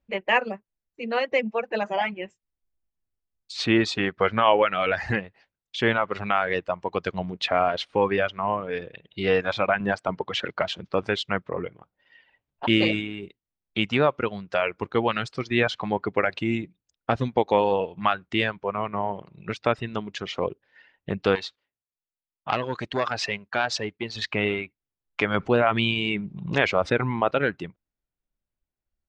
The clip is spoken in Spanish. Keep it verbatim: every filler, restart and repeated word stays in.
de Tarla. Si no te importan las arañas. Sí, sí, pues no, bueno, la- soy una persona que tampoco tengo muchas fobias, ¿no? Eh, y eh, las arañas tampoco es el caso, entonces no hay problema. Ok. Y, y te iba a preguntar, porque bueno, estos días como que por aquí hace un poco mal tiempo, ¿no? No, no está haciendo mucho sol. Entonces, algo que tú hagas en casa y pienses que, que me pueda a mí, eso, hacer matar el tiempo.